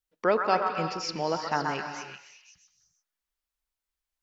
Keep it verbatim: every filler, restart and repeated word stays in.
broke up into smaller khanates.